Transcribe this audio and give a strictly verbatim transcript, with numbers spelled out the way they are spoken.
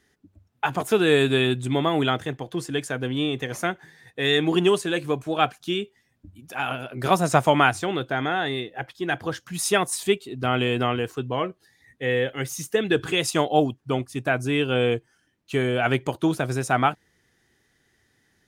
à partir de, de, du moment où il entraîne Porto, c'est là que ça devient intéressant. Euh, Mourinho, c'est là qu'il va pouvoir appliquer, à, grâce à sa formation notamment, et appliquer une approche plus scientifique dans le, dans le football. Euh, un système de pression haute. Donc, c'est-à-dire euh, qu'avec Porto, ça faisait sa marque.